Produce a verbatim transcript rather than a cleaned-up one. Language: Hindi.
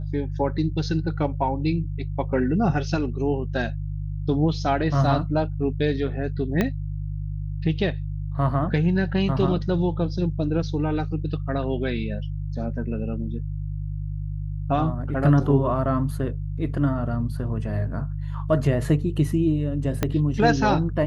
फोर्टीन परसेंट का कंपाउंडिंग एक पकड़ लो ना, हर साल ग्रो होता है, तो वो साढ़े हाँ हाँ सात लाख रुपए जो है तुम्हें, ठीक है, हाँ हाँ कहीं ना कहीं हाँ तो हाँ मतलब वो कम से कम पंद्रह सोलह लाख रुपए तो खड़ा होगा ही यार, जहां तक लग रहा मुझे। हाँ हाँ, खड़ा इतना तो तो होगा। आराम से, इतना आराम से हो जाएगा। और जैसे कि किसी, जैसे कि मुझे प्लस हाँ, लॉन्ग